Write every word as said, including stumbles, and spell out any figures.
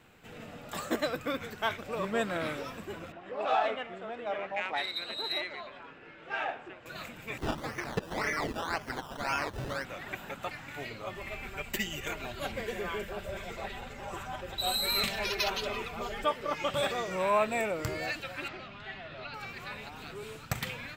Gimana? Gimana karo noplek? Ketepung dong. Biar ngomong. Oh, nih loh.